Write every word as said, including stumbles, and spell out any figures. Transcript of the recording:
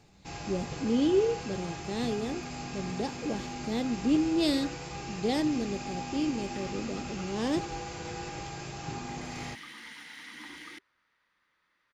yakni mereka yang mendakwahkan dinnya dan menetapi metode dakwah